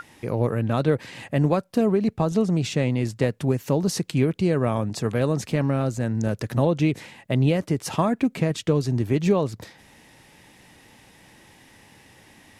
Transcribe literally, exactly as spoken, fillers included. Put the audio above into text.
or another. And what uh, really puzzles me, Shane, is that with all the security around surveillance cameras and uh, technology, and yet it's hard to catch those individuals.